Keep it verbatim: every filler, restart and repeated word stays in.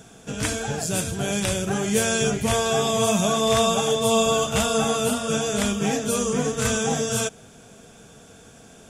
زخم روی پاها